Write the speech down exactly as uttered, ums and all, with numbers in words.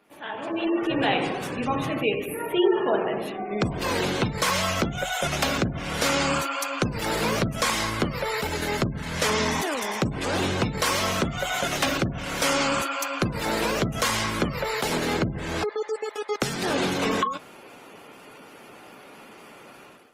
Sete minutos e meio e vamos fazer cinco rodas.